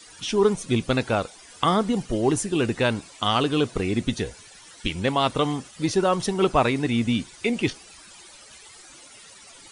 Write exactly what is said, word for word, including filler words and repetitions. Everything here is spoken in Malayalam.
ഇൻഷുറൻസ് വിൽപ്പനക്കാർ ആദ്യം പോളിസികൾ എടുക്കാൻ ആളുകളെ പ്രേരിപ്പിച്ച് പിന്നെ മാത്രം വിശദാംശങ്ങൾ പറയുന്ന രീതി എനിക്കിഷ്ടം.